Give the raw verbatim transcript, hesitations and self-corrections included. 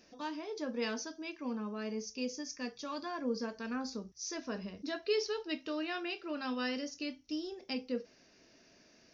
है जब रियासत में कोरोना वायरस केसेस का चौदह रोजा तनासुब सिफर है, जबकि इस वक्त विक्टोरिया में कोरोना वायरस के तीन एक्टिव